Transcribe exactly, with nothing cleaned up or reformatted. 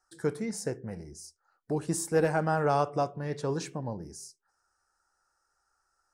kötü hissetmeliyiz. Bu hisleri hemen rahatlatmaya çalışmamalıyız.